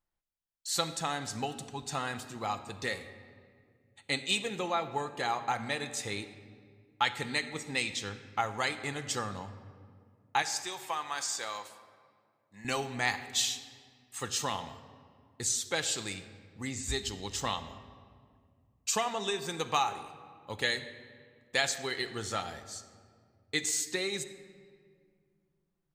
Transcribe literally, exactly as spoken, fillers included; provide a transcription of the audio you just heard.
sometimes multiple times throughout the day. And even though I work out, I meditate, I connect with nature, I write in a journal, I still find myself no match for trauma, especially residual trauma. Trauma lives in the body, okay? That's where it resides. It stays